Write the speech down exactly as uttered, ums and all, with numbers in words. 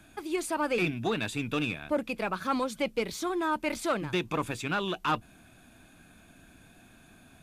Radio Sabadell. En buena sintonía. Porque trabajamos de persona a persona. De profesional a...